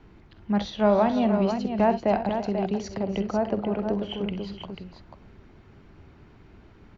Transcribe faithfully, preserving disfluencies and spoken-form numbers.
марширование двести пятая артиллерийская бригада города уссурийск